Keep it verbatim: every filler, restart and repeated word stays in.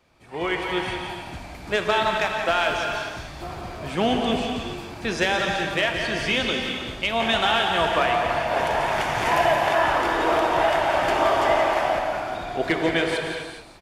Rostos levaram cartazes. Juntos fizeram diversos hinos em homenagem ao pai. O que começou